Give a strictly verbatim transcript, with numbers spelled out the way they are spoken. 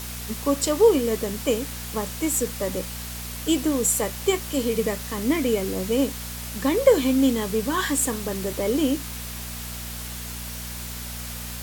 ಸಂಕೋಚವೂ ಇಲ್ಲದಂತೆ ವರ್ತಿಸುತ್ತದೆ. ಇದು ಸತ್ಯಕ್ಕೆ ಹಿಡಿದ ಕನ್ನಡಿಯಲ್ಲವೇ? ಗಂಡು ಹೆಣ್ಣಿನ ವಿವಾಹ ಸಂಬಂಧದಲ್ಲಿ